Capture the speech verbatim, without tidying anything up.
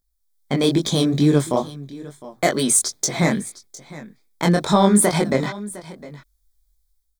and they became beautiful, at least to him. And the poems that had been